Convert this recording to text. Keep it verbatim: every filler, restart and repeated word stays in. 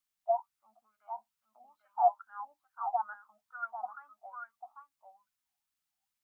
including also podcasts, demos, stories behind stories behind things.